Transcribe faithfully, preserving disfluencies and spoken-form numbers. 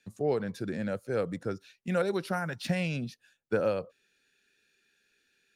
forward into the N F L because, you know, they were trying to change the uh,